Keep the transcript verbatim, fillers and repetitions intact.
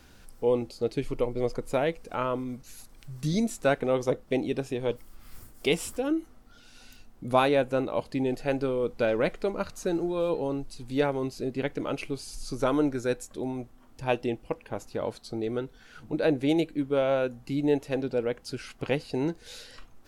Und natürlich wurde auch ein bisschen was gezeigt. Am Dienstag, genau gesagt, wenn ihr das hier hört, gestern, war ja dann auch die Nintendo Direct um achtzehn Uhr und wir haben uns direkt im Anschluss zusammengesetzt, um halt den Podcast hier aufzunehmen und ein wenig über die Nintendo Direct zu sprechen.